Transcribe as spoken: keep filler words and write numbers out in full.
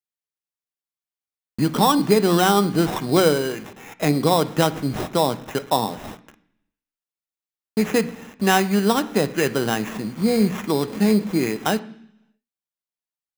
You can't get around this word, and God doesn't start to ask. He said, now you like that revelation? Yes, Lord, thank you. I